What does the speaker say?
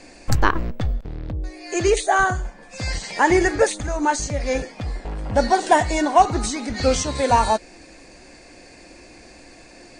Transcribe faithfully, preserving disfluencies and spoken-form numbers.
إليسا راني لبست له ماشيغي، دبرت له ان غوب تجي قدو. شوفي لا غوب